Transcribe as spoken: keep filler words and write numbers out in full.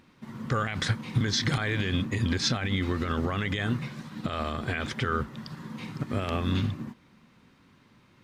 perhaps misguided in, in deciding you were going to run again uh, after um,